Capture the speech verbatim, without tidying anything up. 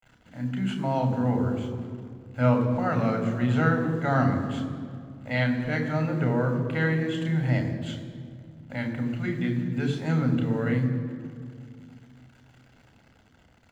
and two small drawers held Marlowe's reserve of garments, and pegs on the door carried his two hats, and completed this inventory